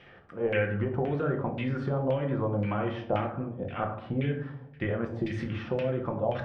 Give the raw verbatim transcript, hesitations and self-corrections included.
Äh, die Virtuosa, die kommt dieses Jahr neu, die soll im Mai starten ab Kiel. Die M S C Seashore, die kommt auch